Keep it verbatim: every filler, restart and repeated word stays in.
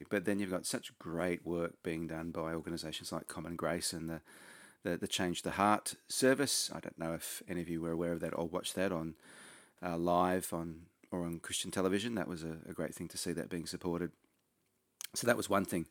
But then you've got such great work being done by organisations like Common Grace and the, the, the Change the Heart service. I don't know if any of you were aware of that or watched that on uh, live on or on Christian television. That was a, a great thing to see that being supported. So that was one thing.